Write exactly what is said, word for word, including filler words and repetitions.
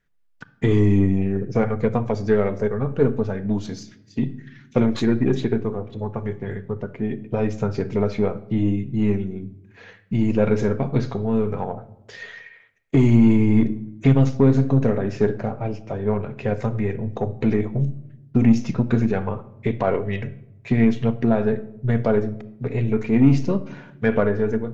Eh, o sea, no queda tan fácil llegar al Tayrona, pero pues hay buses, ¿sí? O sea, lo que quiero decir es que te toca como también tener en cuenta que la distancia entre la ciudad y, y, el, y la reserva es como de una hora. Eh, ¿qué más puedes encontrar ahí cerca al Tayrona? Queda también un complejo turístico que se llama Eparomiro, que es una playa, me parece, en lo que he visto, me parece, haz de cuenta,